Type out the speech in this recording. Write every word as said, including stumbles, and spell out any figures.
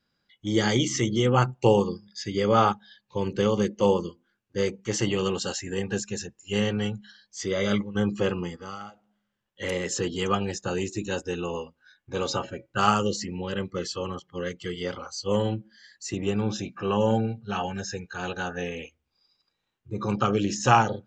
Y ahí se lleva todo, se lleva conteo de todo, de qué sé yo, de los accidentes que se tienen, si hay alguna enfermedad, eh, se llevan estadísticas de, lo- de los afectados, si mueren personas por X o Y razón, si viene un ciclón, la O N U se encarga de, de contabilizar